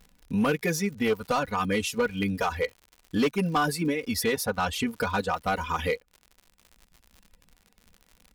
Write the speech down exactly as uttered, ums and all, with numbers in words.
مرکزی دیوتا رامیشور لنگا ہے، لیکن ماضی میں اسے سداشیو کہا جاتا رہا ہے۔